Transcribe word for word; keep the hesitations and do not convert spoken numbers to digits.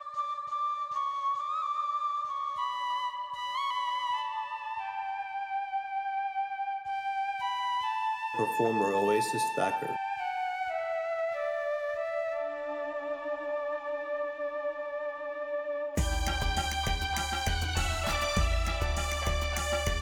Performer Oasis Thacker.